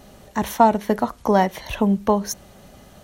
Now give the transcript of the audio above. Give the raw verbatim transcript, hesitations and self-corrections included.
ar ffordd y Gogledd rhwng bws